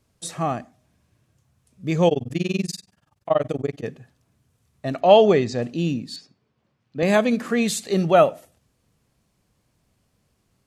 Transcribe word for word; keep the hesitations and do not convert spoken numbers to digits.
High. Behold, these are the wicked, and always at ease. They have increased in wealth.